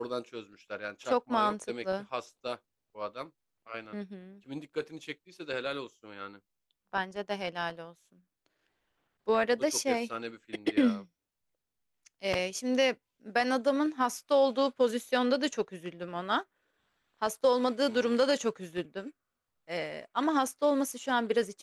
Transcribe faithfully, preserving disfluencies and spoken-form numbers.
oradan çözmüşler. Yani Çok çakma yok. Demek ki mantıklı. hasta bu adam. Aynen. Hı hı. Kimin dikkatini çektiyse de helal olsun yani. Bence de helal olsun. Bu O da arada çok şey, efsane bir filmdi ya. e, şimdi ben adamın hasta olduğu pozisyonda da çok üzüldüm ona. Hasta olmadığı Hı hı. durumda da çok üzüldüm. E, ama hasta olması şu an biraz